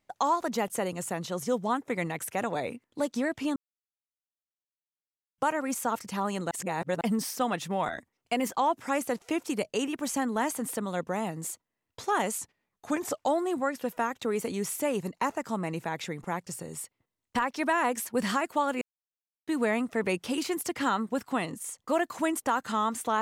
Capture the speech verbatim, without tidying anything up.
All the jet-setting essentials you'll want for your next getaway, like European buttery soft Italian lasagna, and so much more. And is all priced at fifty to eighty percent less than similar brands. Plus, Quince only works with factories that use safe and ethical manufacturing practices. Pack your bags with high-quality be wearing for vacations to come with Quince. Go to quince.com slash